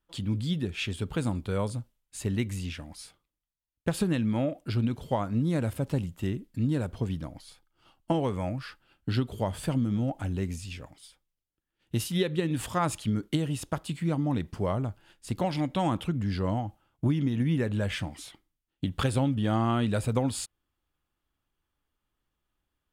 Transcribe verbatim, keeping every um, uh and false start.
qui nous guide chez The Presenters, c'est l'exigence. Personnellement, je ne crois ni à la fatalité, ni à la providence. En revanche, je crois fermement à l'exigence. Et s'il y a bien une phrase qui me hérisse particulièrement les poils, c'est quand j'entends un truc du genre « Oui, mais lui, il a de la chance. Il présente bien, il a ça dans le sang. »